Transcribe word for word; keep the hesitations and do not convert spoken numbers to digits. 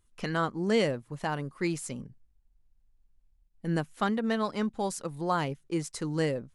cannot live without increasing. And the fundamental impulse of life is to live.